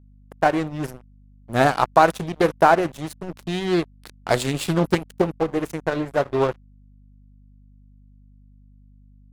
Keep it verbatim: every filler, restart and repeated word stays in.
libertarianismo, né? A parte libertária diz com que a gente não tem que ter um poder centralizador.